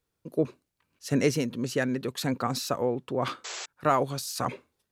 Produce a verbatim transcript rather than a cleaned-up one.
sen esiintymisjännityksen kanssa oltua rauhassa.